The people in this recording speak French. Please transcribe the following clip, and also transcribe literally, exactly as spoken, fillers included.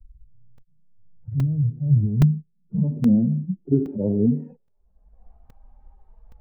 trente et un, deux cent dix.